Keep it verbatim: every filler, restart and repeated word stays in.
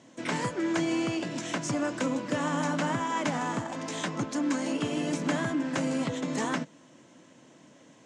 Все вокруг говорят, будто мы избранные.